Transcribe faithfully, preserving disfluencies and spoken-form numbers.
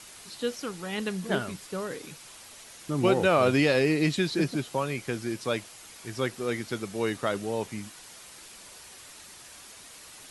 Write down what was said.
It's just a random goofy no. story. No but no, thing. yeah, it's just it's just funny because it's like it's like like it said, the boy who cried wolf. He